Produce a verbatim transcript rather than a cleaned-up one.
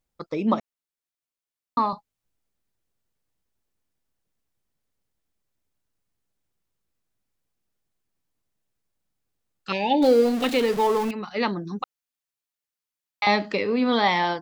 tỉ mỉ. Ờ. Có luôn, có chơi Lego luôn nhưng mà ý là mình hông có à, kiểu như là